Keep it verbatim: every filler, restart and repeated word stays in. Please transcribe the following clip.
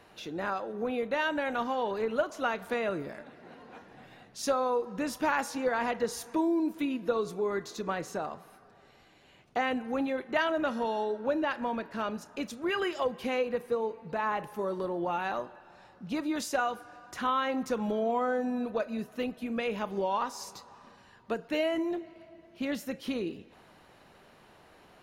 Now, when you're down there in the hole, it looks like failure. So this past year, I had to spoon feed those words to myself. And when you're down in the hole, when that moment comes, it's really okay to feel bad for a little while. Give yourself time to mourn what you think you may have lost. But then, here's the key.